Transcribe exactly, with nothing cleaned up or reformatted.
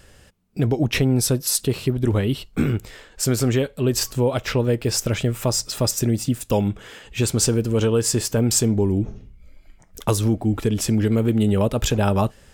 nebo učení se z těch chyb druhých. Si myslím, že lidstvo a člověk je strašně fascinující v tom, že jsme si vytvořili systém symbolů a zvuků, který si můžeme vyměňovat a předávat.